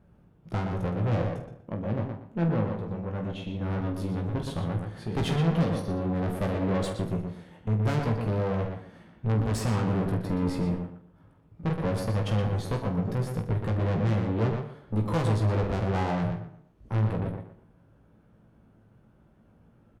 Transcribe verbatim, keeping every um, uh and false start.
Tante volte, va bene? E abbiamo avuto con una decina, una dozzina di persone sì. che ci hanno chiesto di venire a fare gli ospiti, e dato che non possiamo dire tutti di sì, per questo facciamo questo contest per capire meglio di cosa si vuole parlare, anche perché